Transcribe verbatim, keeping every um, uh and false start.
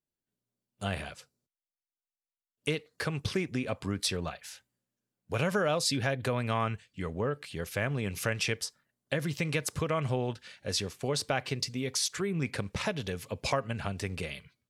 I have. It completely uproots your life. Whatever else you had going on, your work, your family and friendships, everything gets put on hold as you're forced back into the extremely competitive apartment hunting game.